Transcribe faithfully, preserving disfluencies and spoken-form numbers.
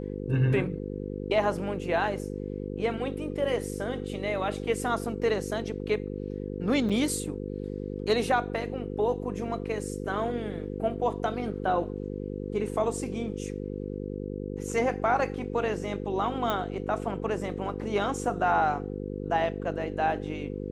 uhum. guerras mundiais. E é muito interessante, né? Eu acho que esse é um assunto interessante porque no início ele já pega um pouco de uma questão comportamental, que ele fala o seguinte: você repara que, por exemplo, lá uma, ele está falando, por exemplo, uma criança da, da época da idade